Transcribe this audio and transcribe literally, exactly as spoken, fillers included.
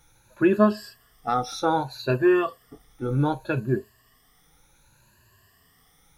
Privas a un sens saveur de Montagu.